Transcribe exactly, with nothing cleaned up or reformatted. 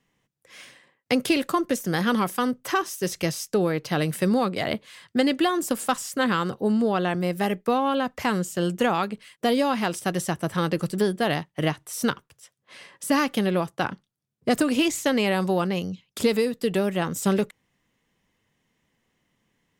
En killkompis till mig, han har fantastiska storytelling-förmågor. Men ibland så fastnar han och målar med verbala penseldrag där jag helst hade sett att han hade gått vidare rätt snabbt. Så här kan det låta. Jag tog hissen ner en våning, klev ut ur dörren som luktade.